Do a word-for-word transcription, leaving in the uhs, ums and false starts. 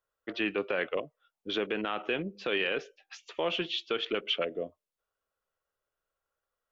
bardziej do tego, żeby na tym, co jest, stworzyć coś lepszego.